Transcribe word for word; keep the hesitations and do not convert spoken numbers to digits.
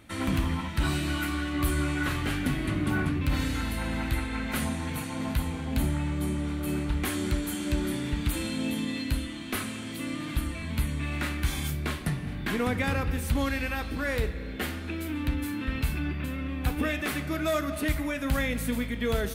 You know, I got up this morning and I prayed. I prayed that the good Lord would take away the rain so we could do our